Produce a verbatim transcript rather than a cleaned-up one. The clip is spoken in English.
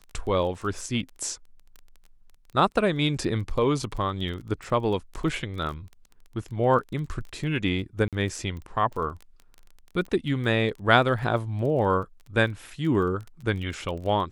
twelve receipts. Not that I mean to impose upon you the trouble of pushing them with more importunity than may seem proper, but that you may rather have more than fewer than you shall want.